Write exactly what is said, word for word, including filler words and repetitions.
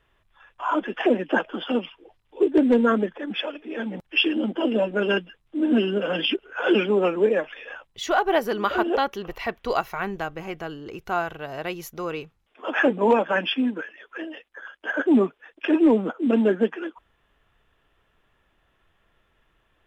حاططها تحت تصرفه، وقلنا نعمل كم شغلة يعني مشان نطلع البلد من الهجورة اللي وقع فيها. شو أبرز المحطات اللي بتحب توقف عندها بهيدا الإطار رئيس دوري؟ ما بحب أوقف عن شيء بني وبينك، لأنه كله بدنا ذكرك.